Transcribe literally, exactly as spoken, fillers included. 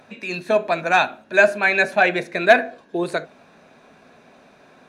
तीन सौ पंद्रह प्लस माइनस फाइव इसके अंदर हो सकता है।